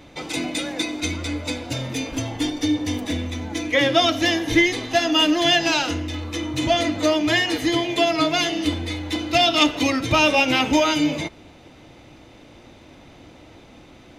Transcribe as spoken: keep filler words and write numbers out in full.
Quedó sin cinta Manuela por comerse un bolobán, todos culpaban a Juan.